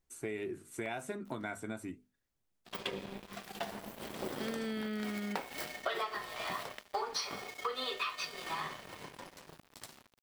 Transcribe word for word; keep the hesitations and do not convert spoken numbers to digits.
¿Se, se hacen o nacen así? 음, 올라갑니다. 오 층 문이 닫힙니다.